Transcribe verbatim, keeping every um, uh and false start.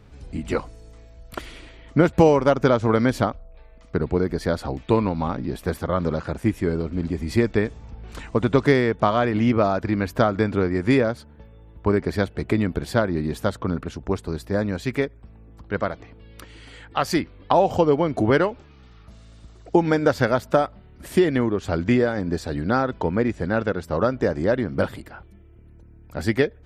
y yo. No es por darte la sobremesa, pero puede que seas autónoma y estés cerrando el ejercicio de dos mil diecisiete, o te toque pagar el I V A trimestral dentro de diez días, puede que seas pequeño empresario y estás con el presupuesto de este año, así que prepárate. Así, a ojo de buen cubero, un Menda se gasta cien euros al día en desayunar, comer y cenar de restaurante a diario en Bélgica. Así que